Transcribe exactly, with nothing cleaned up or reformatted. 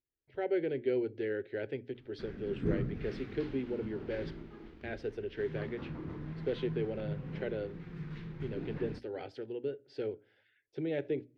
Probably going to go with Derek here. I think fifty percent feels right because he could be one of your best assets in a trade package, especially if they want to try to, you know, condense the roster a little bit. So to me, I think